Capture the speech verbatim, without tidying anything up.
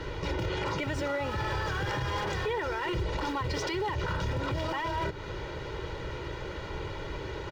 Give us a ring. Yeah, right. I might just do that. Bye.